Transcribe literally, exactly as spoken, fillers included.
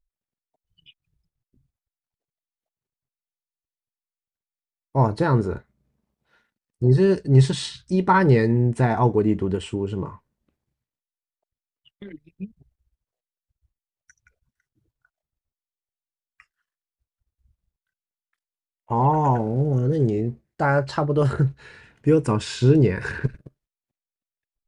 哦，这样子，你是你是一八年在奥国立读的书是吗？哦哦，那你大家差不多比我早十年。